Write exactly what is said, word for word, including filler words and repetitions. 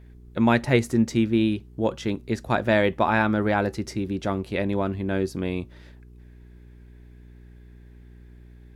my taste in T V watching is quite varied, but I am a reality T V junkie. Anyone who knows me